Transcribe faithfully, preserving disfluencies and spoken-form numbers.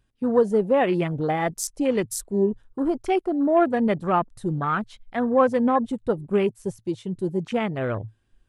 He was a very young lad, still at school, who had taken more than a drop too much and was an object of great suspicion to the general.